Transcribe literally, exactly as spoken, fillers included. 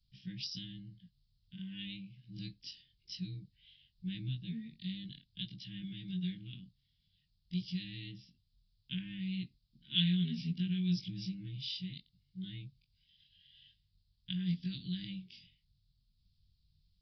the first time I looked to my mother, and at the time my mother-in-law, because I I honestly thought I was losing my shit. Like, I felt like